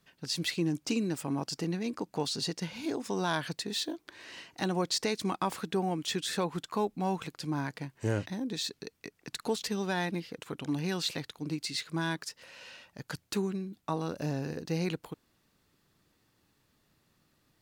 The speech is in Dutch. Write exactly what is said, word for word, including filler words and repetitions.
Dat is misschien een tiende van wat het in de winkel kost. Er zitten heel veel lagen tussen. En er wordt steeds maar afgedongen om het zo goedkoop mogelijk te maken. Ja. He, dus het kost heel weinig. Het wordt onder heel slechte condities gemaakt. Uh, katoen, alle, uh, de hele productie.